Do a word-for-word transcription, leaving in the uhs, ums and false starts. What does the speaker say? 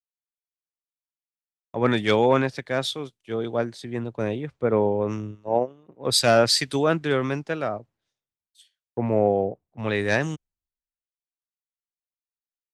Ah, bueno, yo en este caso, yo igual estoy viendo con ellos, pero no, o sea, si tuve anteriormente la, como, como la idea de